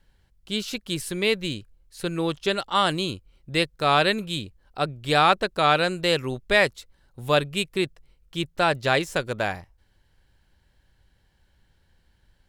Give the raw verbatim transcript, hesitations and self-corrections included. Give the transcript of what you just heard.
किश किसमें दी सनोचन हानि दे कारण गी अज्ञात कारण दे रूपै च वर्गीकृत कीता जाई सकदा ऐ।